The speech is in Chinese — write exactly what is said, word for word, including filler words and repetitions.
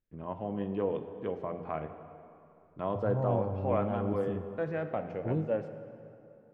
然后后面又又翻拍，然后再到哦，后来原来漫威，如此。但现在版权还是我在